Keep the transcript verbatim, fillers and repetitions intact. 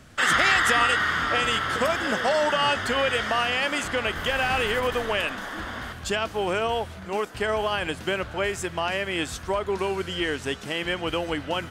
His hands on it, and he couldn't hold on to it, and Miami's going to get out of here with a win. Chapel Hill, North Carolina has been a place that Miami has struggled over the years. They came in with only one